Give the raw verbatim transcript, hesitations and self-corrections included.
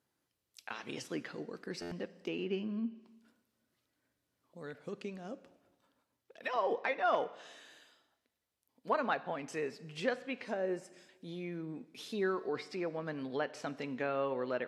Obviously, coworkers end up dating or hooking up. No, I know. One of my points is just because you hear or see a woman let something go or let it